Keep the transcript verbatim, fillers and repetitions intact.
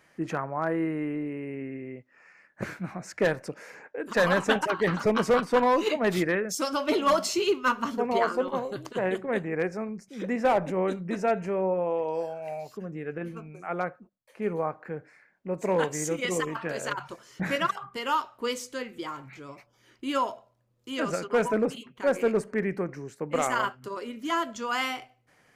diciamo, hai... No, scherzo, cioè nel senso che sono, sono, sono come dire... Sono veloci ma vanno sono, piano. Sono, cioè, come dire, sono il disagio, il disagio, come dire, del, alla Kerouac, lo trovi, sì, lo trovi. Esatto, cioè. esatto. Però, però questo è il viaggio. Io... Io esatto, sono questo, è lo, questo che... è lo spirito giusto, bravo. Esatto, il viaggio è